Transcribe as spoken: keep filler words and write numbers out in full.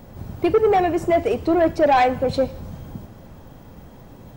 තිබුණේ නැම විශ්නත ඉතුරු වෙච්ච රායන් පෙෂේ